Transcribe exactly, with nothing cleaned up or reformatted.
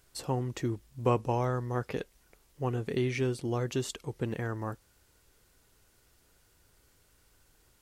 It is home to Babar Market, one of Asia's largest open-air markets.